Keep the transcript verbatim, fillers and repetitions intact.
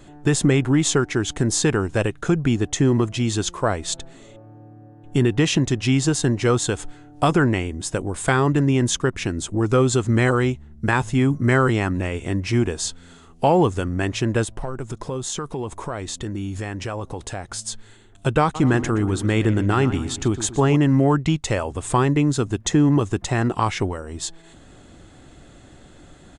This made researchers consider that it could be the tomb of Jesus Christ. In addition to Jesus and Joseph, other names that were found in the inscriptions were those of Mary, Matthew, Mariamne, and Judas, all of them mentioned as part of the close circle of Christ in the evangelical texts. A documentary was made in the nineties to explain in more detail the findings of the Tomb of the Ten Ossuaries.